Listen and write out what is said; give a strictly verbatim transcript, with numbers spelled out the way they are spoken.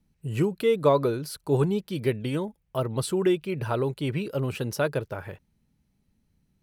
UK goggles कोहनी की गड्डियों और मसूड़े की ढालों की भी अनुशंसा करता है।